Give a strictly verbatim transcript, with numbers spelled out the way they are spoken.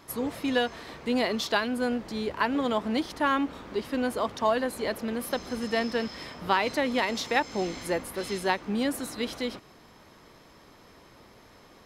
So viele Dinge entstanden sind, die andere noch nicht haben. Und ich finde es auch toll, dass sie als Ministerpräsidentin weiter hier einen Schwerpunkt setzt, dass sie sagt, mir ist es wichtig,